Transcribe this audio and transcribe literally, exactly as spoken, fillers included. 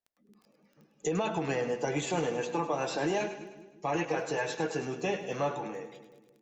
Emakumeen eta gizonen estropada sariak parekatzea eskatzen dute emakumeek.